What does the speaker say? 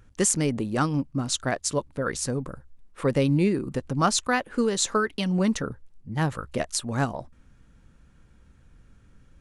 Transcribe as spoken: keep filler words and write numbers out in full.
This made the young muskrats look very sober, for they knew that the muskrat who is hurt in winter never gets well.